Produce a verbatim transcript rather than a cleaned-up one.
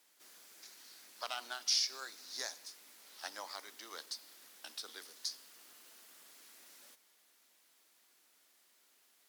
But I'm not sure yet I know how to do it and to live it.